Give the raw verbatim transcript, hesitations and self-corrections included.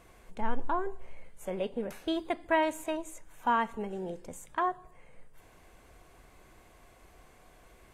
down on. So let me repeat the process, five millimeters up,